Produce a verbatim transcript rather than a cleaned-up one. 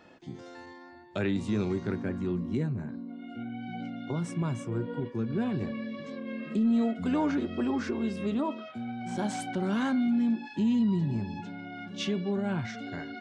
резиновый крокодил Гена, пластмассовая кукла Галя и неуклюжий плюшевый зверек со странным именем Чебурашка.